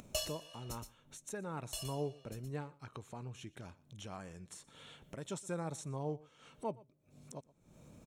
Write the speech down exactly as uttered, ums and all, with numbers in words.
To a na scenár snov pre mňa ako fanúšika Giants. Prečo scenár snov? No, no